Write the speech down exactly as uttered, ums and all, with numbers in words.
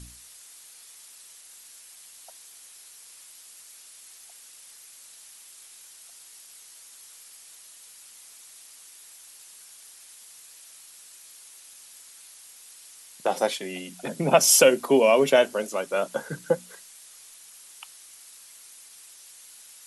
That's actually, that's so cool. I wish I had friends like that.